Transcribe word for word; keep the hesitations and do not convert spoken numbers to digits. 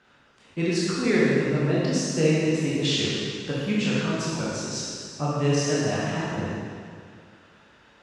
It is clear that the momentous thing is the issue, the future consequences of this and that happening.